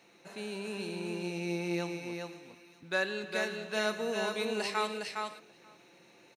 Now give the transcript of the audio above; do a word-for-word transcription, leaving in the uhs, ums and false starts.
بل كذبوا بالحق